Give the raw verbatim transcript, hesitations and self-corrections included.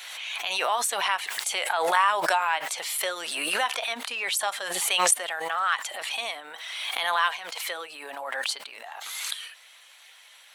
And you also have to allow God to fill you. You have to empty yourself of the things that are not of Him and allow Him to fill you in order to do that.